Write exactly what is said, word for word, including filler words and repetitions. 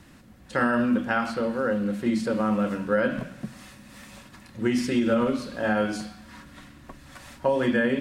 term, the Passover and the Feast of Unleavened Bread. We see those as holy days.